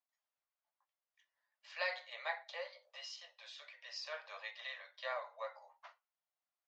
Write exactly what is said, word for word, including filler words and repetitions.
Flagg et McKay décident de s'occuper seuls de régler le cas Waco.